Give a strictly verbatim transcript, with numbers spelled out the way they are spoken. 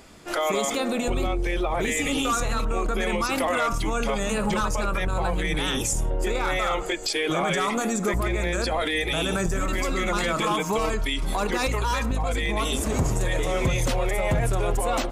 Face cam video में basically आप लोगों का मेरे माइनक्राफ्ट वर्ल्ड में घूमना चला बनने वाला है नाइस। तो यार मैं जाऊंगा इस गुफा के अंदर, पहले मैं जरूर माइनक्राफ्ट वर्ल्ड। और गाइस आज मेरे पास एक बहुत सही चीज है।